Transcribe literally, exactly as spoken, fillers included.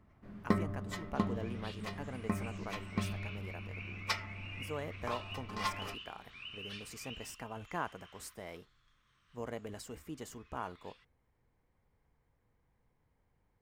Affiancato sul palco dall'immagine a grandezza naturale di questa cameriera perduta, Zoe però continua a scalpitare, vedendosi sempre scavalcata da costei. Vorrebbe la sua effigie sul palco